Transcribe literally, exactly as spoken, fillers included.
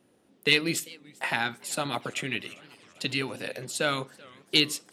they at least have some opportunity to deal with it. And so it's